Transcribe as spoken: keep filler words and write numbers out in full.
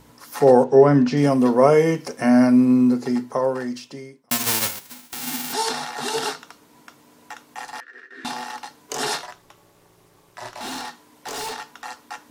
for O M G on the right and the Power H D on the left.